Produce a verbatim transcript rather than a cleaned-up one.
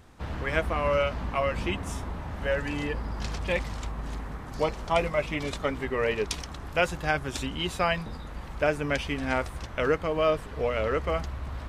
We have our, our sheets where we check what, how the machine is configured. Does it have a C E sign? Does the machine have a ripper valve or a ripper?